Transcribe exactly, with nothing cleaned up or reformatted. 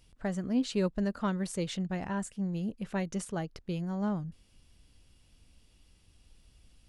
Presently, she opened the conversation by asking me if I disliked being alone.